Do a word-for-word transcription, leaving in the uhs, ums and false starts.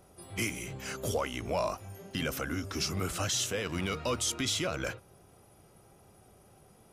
Et, croyez-moi, il a fallu que je me fasse faire une hotte spéciale.